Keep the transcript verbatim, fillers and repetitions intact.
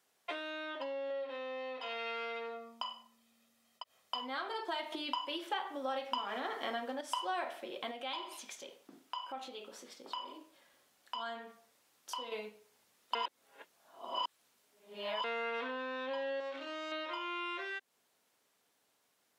And now I'm going to play for you B flat melodic minor, and I'm going to slow it for you. And again, sixty. Crotchet equals sixty. Ready? One, two, three.